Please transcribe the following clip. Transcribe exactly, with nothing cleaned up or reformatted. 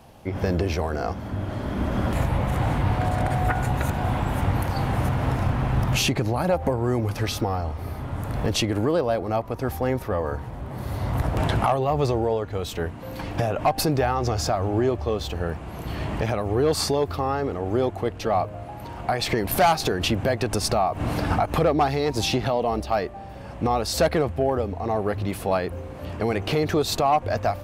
than DiGiorno. She could light up a room with her smile, and she could really light one up with her flamethrower. Our love was a roller coaster. It had ups and downs, and I sat real close to her. It had a real slow climb and a real quick drop. I screamed faster, and she begged it to stop. I put up my hands, and she held on tight. Not a second of boredom on our rickety flight. And when it came to a stop at that